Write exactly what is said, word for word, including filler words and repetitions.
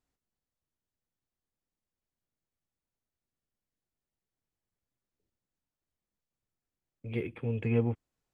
جي- كنت جايبه